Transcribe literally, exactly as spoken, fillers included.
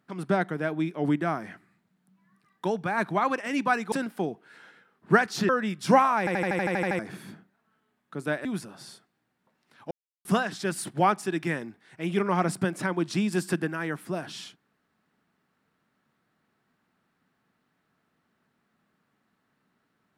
comes back or that we or we die. Go back. Why would anybody go sinful, wretched, dirty, dry? Because that uses us. Or flesh just wants it again, and you don't know how to spend time with Jesus to deny your flesh.